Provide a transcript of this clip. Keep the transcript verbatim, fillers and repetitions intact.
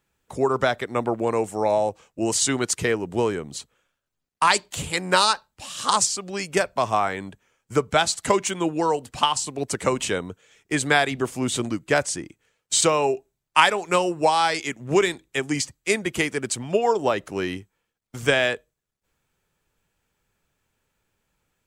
quarterback at number one overall. We'll assume it's Caleb Williams. I cannot possibly get behind the best coach in the world possible to coach him is Matt Eberflus and Luke Getsy. So I don't know why it wouldn't at least indicate that it's more likely that